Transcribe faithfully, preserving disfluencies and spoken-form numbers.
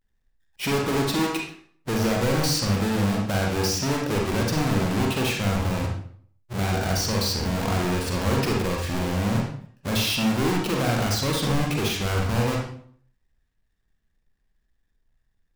ژئوپلیتیک به زبان ساده بررسی قدرت ملی کشورها بر اساس مؤلفه‌های جغرافیایی و شیوه‌ای که بر اساس آن کشورها